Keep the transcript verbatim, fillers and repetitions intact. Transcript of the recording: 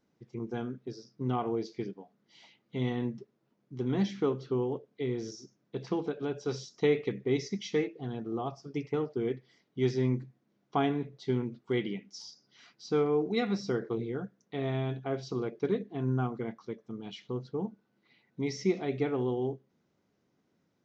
Getting them is not always feasible. And the mesh fill tool is a tool that lets us take a basic shape and add lots of detail to it using fine-tuned gradients. So we have a circle here, and I've selected it, and now I'm going to click the mesh fill tool. And you see I get a little